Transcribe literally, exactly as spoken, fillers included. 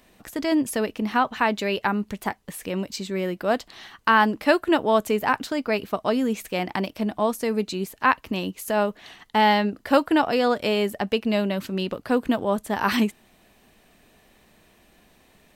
Antioxidant, so it can help hydrate and protect the skin, which is really good. And coconut water is actually great for oily skin, and it can also reduce acne. So um, coconut oil is a big no-no for me, but coconut water I